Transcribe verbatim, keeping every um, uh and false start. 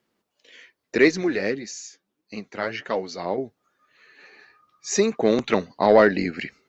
Três mulheres, em traje causal, se encontram ao ar livre.